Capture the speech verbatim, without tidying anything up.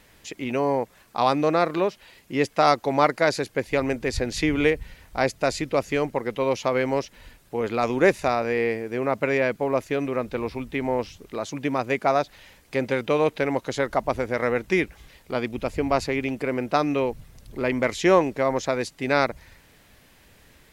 y no abandonarlos, y esta comarca es especialmente sensible a esta situación porque todos sabemos pues la dureza de, de una pérdida de población durante los últimos, las últimas décadas, que entre todos tenemos que ser capaces de revertir. La Diputación va a seguir incrementando la inversión que vamos a destinar